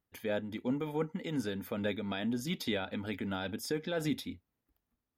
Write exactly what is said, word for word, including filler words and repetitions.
werden die unbewohnten Inseln von der Gemeinde Sitia im Regionalbezirk Laßiti.